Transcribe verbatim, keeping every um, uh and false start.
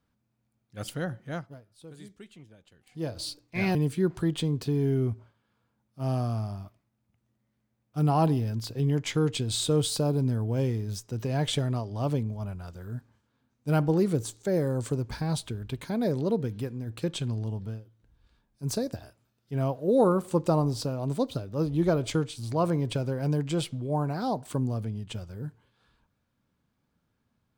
That's fair, yeah. Right. So because he's preaching to that church. Yes. Yeah. And if you're preaching to uh, an audience and your church is so set in their ways that they actually are not loving one another, then I believe it's fair for the pastor to kind of a little bit get in their kitchen a little bit and say that, you know, or flip that on the side, on the flip side. You got a church that's loving each other and they're just worn out from loving each other.